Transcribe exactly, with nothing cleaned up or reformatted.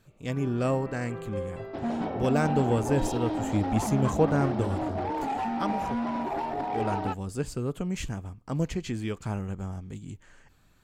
یعنی لاود اند کلیر، بلند و واضح صدا تو توی بیسیم خودم دارم. اما خب بلند و واضح صدا تو میشنوم، اما چه چیزی رو قراره به من بگی؟